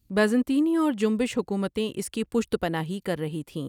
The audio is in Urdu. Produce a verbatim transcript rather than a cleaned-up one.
بازنطینی اور جنبش حکومتیں اس کی پشت پناہی کر رہی تھیں۔